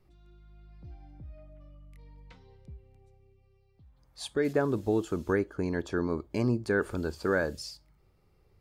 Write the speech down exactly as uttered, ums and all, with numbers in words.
Spray down the bolts with brake cleaner to remove any dirt from the threads.